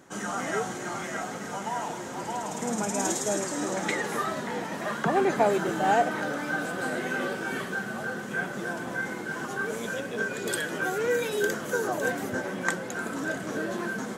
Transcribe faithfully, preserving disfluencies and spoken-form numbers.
Oh my gosh, that is cool. I wonder how we did that. Really cool.